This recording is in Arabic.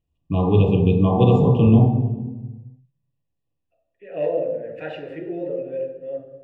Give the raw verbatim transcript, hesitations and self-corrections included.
موجودة في البيت، موجودة في أوضة النوم. اه، ما ينفعش يبقى في اوضه من غير اه